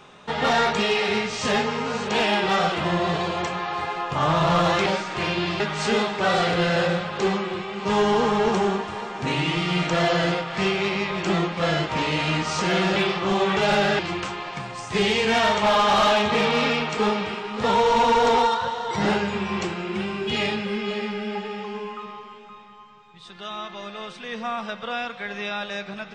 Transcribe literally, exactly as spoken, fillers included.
വിശുദ്ധ പൗലോസ് ശ്ലീഹ ഹെബ്രായർക്ക് എഴുതിയ ലേഖനത്തിൽ